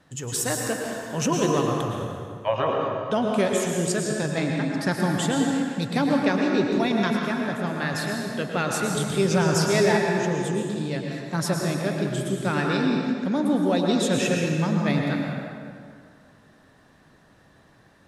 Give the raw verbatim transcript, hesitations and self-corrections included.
Josette, bonjour Édouard Antonio. Bonjour. Donc, euh, sur Josette, ça fait vingt ans que ça fonctionne, mais quand vous regardez les points marquants de la formation, de passer du présentiel à aujourd'hui, qui, euh, dans certains cas, qui est du tout en ligne, comment vous voyez ce cheminement de vingt ans?